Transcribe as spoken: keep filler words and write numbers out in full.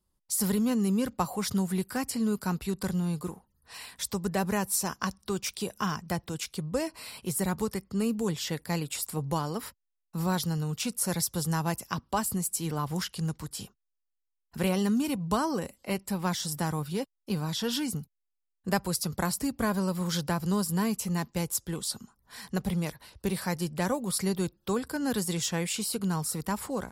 Современный мир похож на увлекательную компьютерную игру. Чтобы добраться от точки А до точки Б и заработать наибольшее количество баллов, важно научиться распознавать опасности и ловушки на пути. В реальном мире баллы — это ваше здоровье и ваша жизнь. Допустим, простые правила вы уже давно знаете на пять с плюсом. Например, переходить дорогу следует только на разрешающий сигнал светофора.